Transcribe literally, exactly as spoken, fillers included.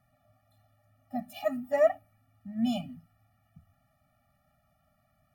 تتحذر من